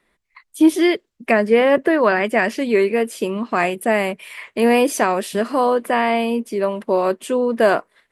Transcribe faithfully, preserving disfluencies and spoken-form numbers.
其实感觉对我来讲是有一个情怀在，因为小时候在吉隆坡住的，